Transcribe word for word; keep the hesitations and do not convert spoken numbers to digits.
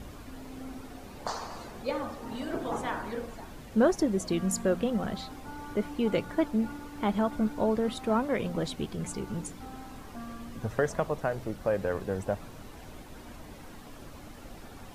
Yeah, beautiful sound, beautiful sound. Most of the students spoke English. The few that couldn't had help from older, stronger English-speaking students. The first couple times we played, there, there was definitely